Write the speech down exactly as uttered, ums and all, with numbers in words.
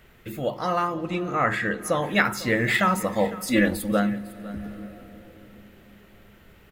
父阿拉乌丁二世遭亚齐人杀死后继任苏丹。